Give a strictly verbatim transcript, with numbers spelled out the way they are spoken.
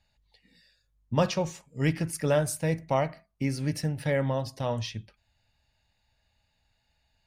Much of Ricketts Glen State Park is within Fairmount Township.